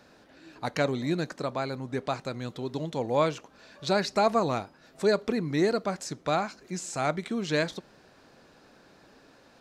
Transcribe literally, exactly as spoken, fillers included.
A Carolina, que trabalha no departamento odontológico, já estava lá. Foi a primeira a participar e sabe que o gesto